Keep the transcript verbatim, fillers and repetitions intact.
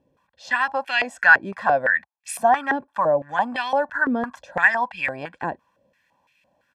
Shopify's got you covered. Sign up for a one dollar per month trial period at